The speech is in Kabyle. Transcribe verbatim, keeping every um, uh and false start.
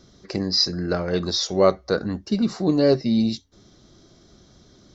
Akken selleɣ i leṣwat n tilifunat i yeččuren.